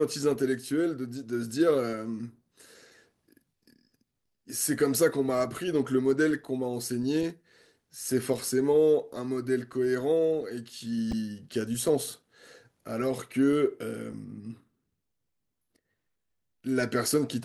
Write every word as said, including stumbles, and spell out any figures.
hantise intellectuelle de, di- de se dire euh, c'est comme ça qu'on m'a appris, donc le modèle qu'on m'a enseigné, c'est forcément un modèle cohérent et qui, qui a du sens. Alors que euh, la personne qui